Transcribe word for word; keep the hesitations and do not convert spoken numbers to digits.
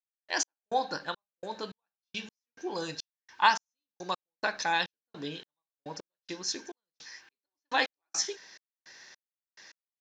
Essa conta é uma conta do ativo circulante. Assim como a conta caixa também é uma conta do ativo circulante. Então, você vai classificar